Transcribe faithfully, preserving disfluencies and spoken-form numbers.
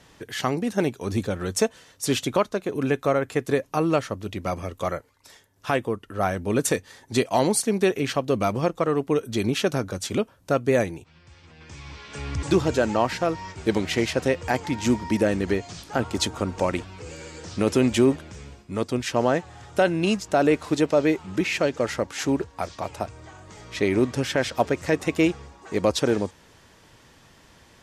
সাংবিধানিক অধিকার রয়েছে সৃষ্টিকর্তাকে উল্লেখ করার ক্ষেত্রে আল্লাহ শব্দটি ব্যবহার করার। হাইকোর্ট রায় বলেছে যে অমুসলিমদের এই শব্দ ব্যবহার করার উপর যে নিষেধাজ্ঞা ছিল তা বেআইনি। দু হাজার নয় সাল এবং সেই সাথে একটি যুগ বিদায় নেবে আর কিছুক্ষণ পরই। নতুন যুগ, নতুন সময় তার নিজ তালে খুঁজে পাবে বিস্ময়কর সব সুর আর কথা। সেই রুদ্ধশ্বাস অপেক্ষায় থেকেই এবছরের মতো